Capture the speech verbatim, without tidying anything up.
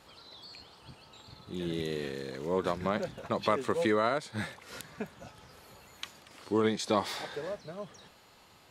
Yeah, well done, mate. Not bad for a few hours. Brilliant stuff.